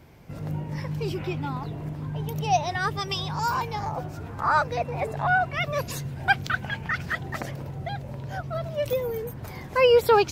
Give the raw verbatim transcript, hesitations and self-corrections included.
Are you getting off? Are you getting off of me? Oh no! Oh goodness! Oh goodness! What are you doing? Are you so excited?